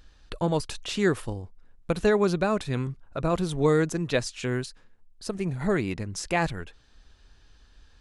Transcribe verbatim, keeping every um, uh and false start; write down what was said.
almost cheerful, but there was about him, about his words and gestures, something hurried and scattered.